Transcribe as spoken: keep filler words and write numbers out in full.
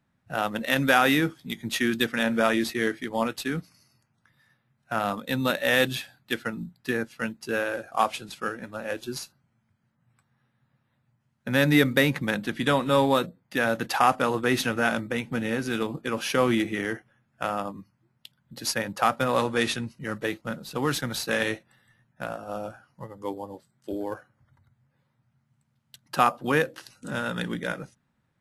Um, an end value, you can choose different end values here if you wanted to. Um, inlet edge, different different uh, options for inlet edges. And then the embankment. If you don't know what uh, the top elevation of that embankment is, it'll it'll show you here. Um, just saying top elevation, your embankment. So we're just going to say uh, we're going to go one oh four. Top width, uh, maybe we got a